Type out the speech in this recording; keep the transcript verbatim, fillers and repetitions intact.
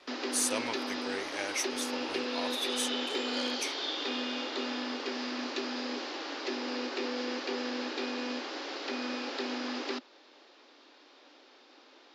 Some of the gray ash was falling off the circular edge.